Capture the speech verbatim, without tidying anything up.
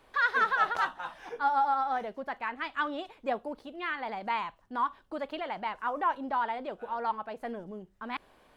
เออเออเออเดี๋ยวกูจัดการให้เอางี้เดี๋ยวกูคิดงานหลายๆแบบเนาะกูจะคิดหลายๆแบบ outdoor indoor แล้วเดี๋ยวกูเอาลองเอาไปเสนอมึงเอาไหม